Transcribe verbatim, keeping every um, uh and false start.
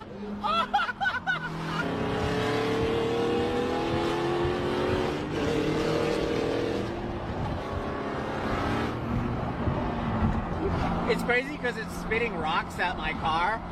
It's crazy because it's spitting rocks at my car,